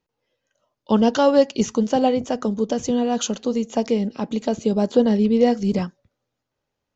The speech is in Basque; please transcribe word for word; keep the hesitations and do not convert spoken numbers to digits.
Honako hauek hizkuntzalaritza konputazionalak sortu ditzakeen aplikazio batzuen adibideak dira.